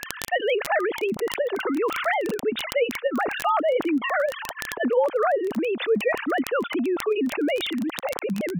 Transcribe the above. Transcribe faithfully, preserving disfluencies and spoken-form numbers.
which states that my father is in Paris and authorizes me to address myself to you for information respecting him.